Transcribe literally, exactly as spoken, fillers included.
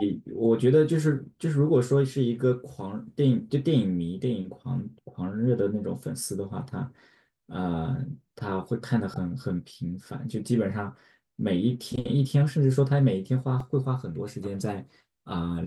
我觉得就是就是，如果说是一个狂电影就电影迷、电影狂狂热的那种粉丝的话，他呃他会看得很很频繁，就基本上每一天一天，甚至说他每一天花会花很多时间在啊、